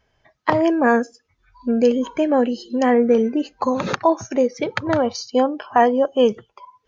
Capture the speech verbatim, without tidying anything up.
Además del tema original del disco, ofrece una versión radio edit.